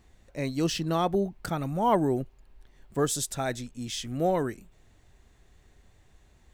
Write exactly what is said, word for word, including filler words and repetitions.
and Yoshinobu Kanemaru versus Taiji Ishimori.